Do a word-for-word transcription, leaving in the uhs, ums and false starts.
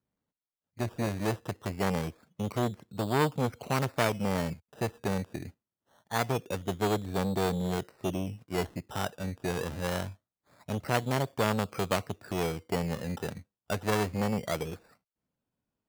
This is listed presenters includes the world's most quantified man, Chris Dancy, abbot of the Village Zendo in New York City, Yosipat Unser Eher, and pragmatic Dharma provocateur Daniel Ingram, as well as many others.